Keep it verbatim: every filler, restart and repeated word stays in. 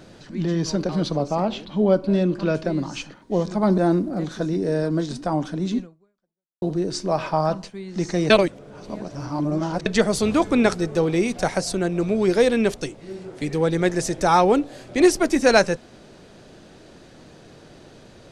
لسنة ألفين وسبعطعش هو اثنين وثلاثة من عشرة، وطبعا بأن مجلس التعاون الخليجي وبإصلاحات لكي يرجح صندوق النقد الدولي تحسن النمو غير النفطي في دول مجلس التعاون بنسبة ثلاثة